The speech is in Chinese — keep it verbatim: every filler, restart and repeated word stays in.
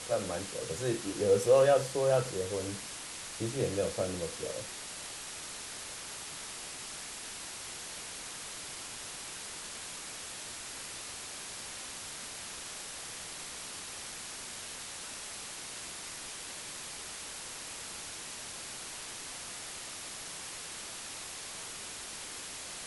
算蛮久，可是有的时候要说要结婚，其实也没有算那么久。